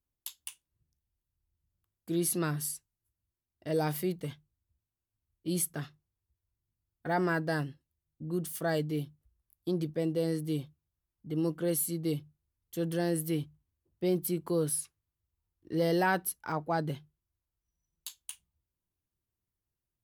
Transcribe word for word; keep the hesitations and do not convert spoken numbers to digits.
Christmas, Elafite, Easter, Ramadan, Good Friday, Independence Day, Democracy Day, Children's Day, Pentecost, Lelat Akwade.